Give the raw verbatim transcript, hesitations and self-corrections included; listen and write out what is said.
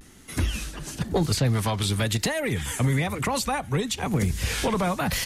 Well, the same if I was a vegetarian. I mean, we haven't crossed that bridge, have we? What about that?